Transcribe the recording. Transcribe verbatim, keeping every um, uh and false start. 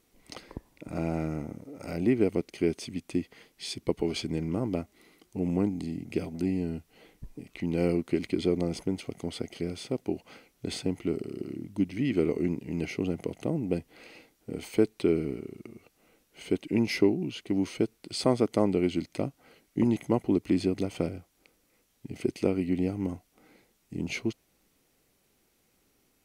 à, à aller vers votre créativité. Si ce n'est pas professionnellement, ben, au moins d'y garder euh, qu'une heure ou quelques heures dans la semaine soient consacrées à ça pour le simple euh, goût de vivre. Alors, une, une chose importante, ben, euh, faites, euh, faites une chose que vous faites sans attendre de résultat, uniquement pour le plaisir de la faire. Et faites-la régulièrement. Et une chose